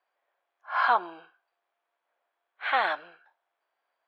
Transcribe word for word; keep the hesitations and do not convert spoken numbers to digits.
hum, ham.